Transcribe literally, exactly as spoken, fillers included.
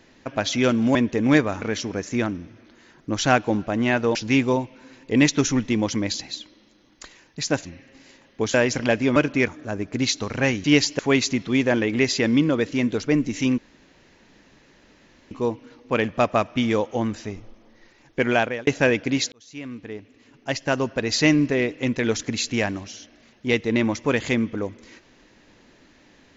pasión, muerte nueva, resurrección, nos ha acompañado, os digo, en estos últimos meses. Esta pues es relativa muerte, la de Cristo Rey. La fiesta fue instituida en la Iglesia en mil novecientos veinticinco por el Papa Pío once, pero la realeza de Cristo siempre ha estado presente entre los cristianos. Y ahí tenemos, por ejemplo,